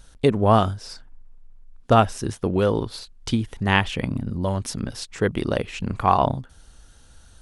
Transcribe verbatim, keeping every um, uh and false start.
It was. Thus is the will's teeth-gnashing and lonesomest tribulation called.